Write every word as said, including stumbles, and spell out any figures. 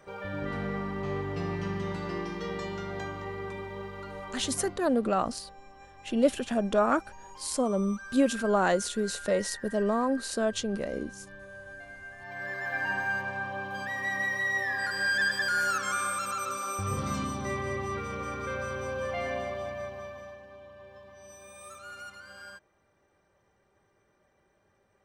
As she set down the glass, she lifted her dark, solemn, beautiful eyes to his face with a long, searching gaze.